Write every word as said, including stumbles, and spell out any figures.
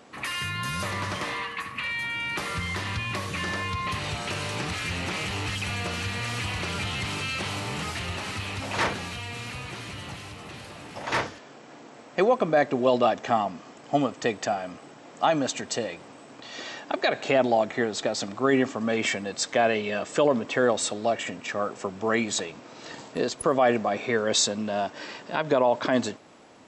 Hey, welcome back to well dot com, home of TIG Time. I'm Mister TIG. I've got a catalog here that's got some great information. It's got a uh, filler material selection chart for brazing. It's provided by Harris, and uh, I've got all kinds of